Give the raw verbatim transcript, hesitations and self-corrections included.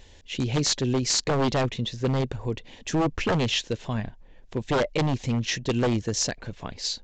She hastily scurried out into the neighbourhood to replenish the fire, for fear anything should delay the sacrifice.